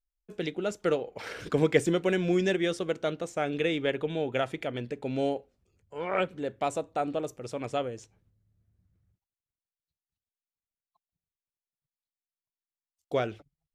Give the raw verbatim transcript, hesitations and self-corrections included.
películas, pero como que sí me pone muy nervioso ver tanta sangre y ver como gráficamente cómo ugh, le pasa tanto a las personas, ¿sabes? ¿Cuál?